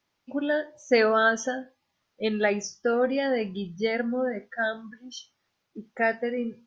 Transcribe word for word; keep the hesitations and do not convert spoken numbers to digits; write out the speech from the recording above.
La película se basa en la historia de Guillermo de Cambridge y Catherine